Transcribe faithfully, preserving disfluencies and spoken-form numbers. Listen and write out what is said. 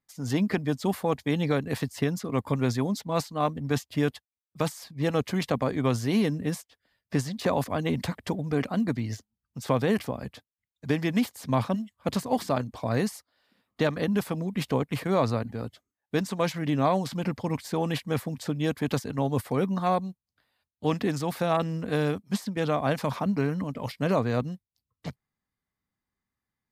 sinken, wird sofort weniger in Effizienz- oder Konversionsmaßnahmen investiert. Was wir natürlich dabei übersehen ist, wir sind ja auf eine intakte Umwelt angewiesen, und zwar weltweit. Wenn wir nichts machen, hat das auch seinen Preis, der am Ende vermutlich deutlich höher sein wird. Wenn zum Beispiel die Nahrungsmittelproduktion nicht mehr funktioniert, wird das enorme Folgen haben. Und insofern äh, müssen wir da einfach handeln und auch schneller werden.